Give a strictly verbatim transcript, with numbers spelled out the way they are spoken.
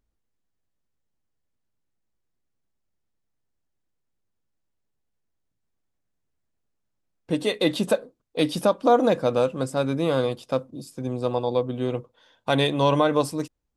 Peki e-kita- e-kitaplar ne kadar? Mesela dedin ya hani kitap istediğim zaman alabiliyorum. Hani normal basılı